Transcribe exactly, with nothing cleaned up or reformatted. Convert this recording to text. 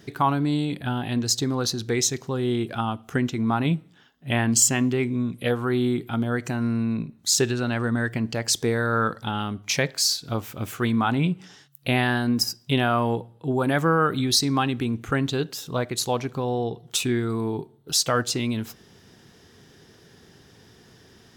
economy, uh, and the stimulus is basically uh, printing money and sending every American citizen, every American taxpayer um, checks of, of free money. And, you know, whenever you see money being printed, like, it's logical to start seeing inflation.